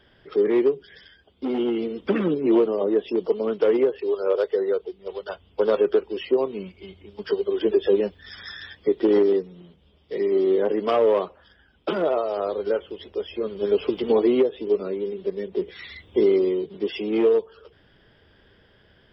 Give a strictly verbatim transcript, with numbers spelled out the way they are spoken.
febrero, y, y bueno, había sido por noventa días, y bueno, la verdad que había tenido buena buena repercusión, y, y, y muchos contribuyentes se habían este, eh, arrimado a, a arreglar su situación en los últimos días, y bueno, ahí el intendente eh, decidió